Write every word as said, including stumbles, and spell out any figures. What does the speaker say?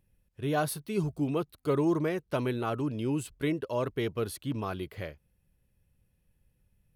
ریاستی حکومت کرور میں تمل ناڈو نیوز پرنٹ اور پیپرز کی مالک ہے۔